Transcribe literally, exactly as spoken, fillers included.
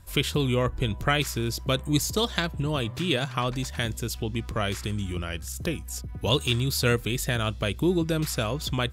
official European prices, but we still have no idea how these handsets will be priced in the United States. Well, a new survey sent out by Google themselves might